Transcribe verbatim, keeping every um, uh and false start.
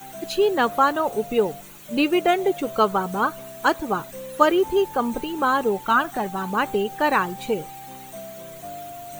પછી નફાનો ઉપયોગ ડિવિડન્ડ ચૂકવવામાં અથવા ફરીથી કંપનીમાં રોકાણ કરવા માટે કરાય છે.